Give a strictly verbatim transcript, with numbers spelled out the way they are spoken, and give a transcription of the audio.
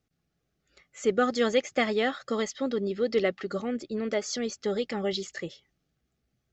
Ces bordures extérieures correspondent au niveau de la plus grande inondation historique enregistrée.